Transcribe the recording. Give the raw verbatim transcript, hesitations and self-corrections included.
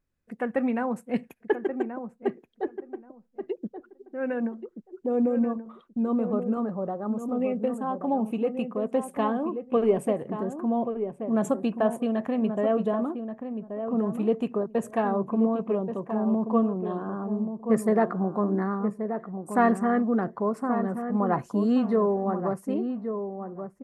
¿Qué tal terminamos? ¿Qué tal terminamos? ¿Qué tal terminamos? No, no, no, no, no, no, no, mejor, no, mejor, hagamos más bien pensaba como un filetico de pescado, podría ser, entonces como una sopita así, una cremita de auyama, con un filetico de pescado, como de pronto, como con una, ¿qué será? Como con una salsa de alguna cosa, como al ajillo o algo así,